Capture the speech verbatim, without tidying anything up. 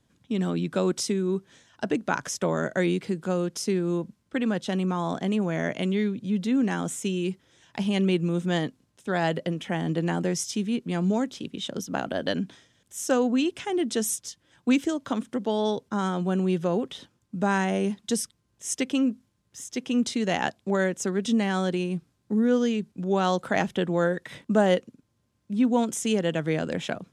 You know, you go to a big box store, or you could go to pretty much any mall anywhere, and you you do now see a handmade movement thread and trend, and now there's T V, you know, more T V shows about it. And so we kind of just, we feel comfortable uh, when we vote by just sticking sticking to that, where it's originality, really well-crafted work, but you won't see it at every other show.